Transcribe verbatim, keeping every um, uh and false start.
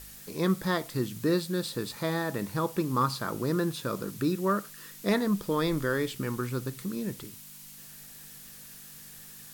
The impact his business has had in helping Maasai women sell their beadwork and employing various members of the community.